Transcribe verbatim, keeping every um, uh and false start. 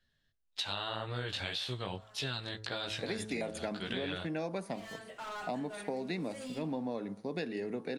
잠을 잘 수가 없지 않을까 생각이 듭니다. 그래요. ამბობს მხოლოდ იმას, რომ მომავალი მფლობელი ევროპელი